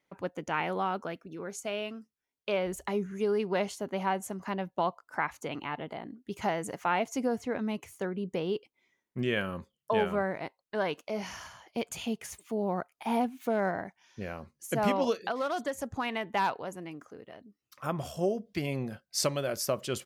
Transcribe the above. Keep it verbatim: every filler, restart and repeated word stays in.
with the dialogue, like you were saying, is I really wish that they had some kind of bulk crafting added in, because if I have to go through and make thirty bait yeah over yeah. like ugh, it takes forever. Yeah. So and people, a little disappointed that wasn't included. I'm hoping some of that stuff just